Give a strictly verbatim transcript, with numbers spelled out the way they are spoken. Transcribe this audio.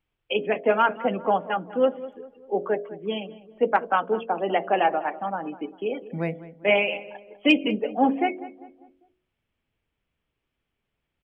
Exactement, puis ça nous concerne tous au quotidien. Tu sais, par tantôt, je parlais de la collaboration dans les équipes. Oui. Ben, tu sais, on sait que